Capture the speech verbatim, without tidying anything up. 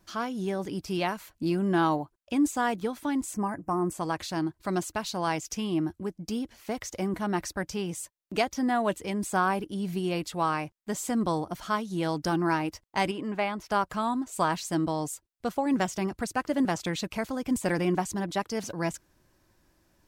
High-yield E T F? You know. Inside, you'll find smart bond selection from a specialized team with deep fixed income expertise. Get to know what's inside E V H Y, the symbol of high yield done right, at eatonvance.com slash symbols. Before investing, prospective investors should carefully consider the investment objectives, risk.